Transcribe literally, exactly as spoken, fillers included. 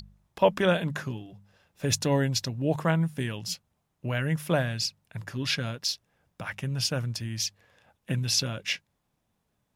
popular and cool for historians to walk around in fields wearing flares and cool shirts back in the seventies in the search